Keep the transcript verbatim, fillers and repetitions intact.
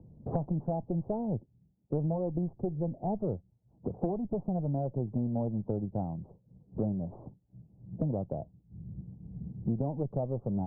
fucking trapped inside. They have more obese kids than ever. forty percent of America has gained more than thirty pounds during this. Think about that. You don't recover from that.